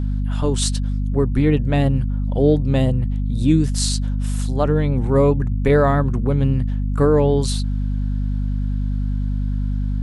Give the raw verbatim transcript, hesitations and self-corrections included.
host were bearded men, old men, youths, fluttering robed, bare-armed women, girls.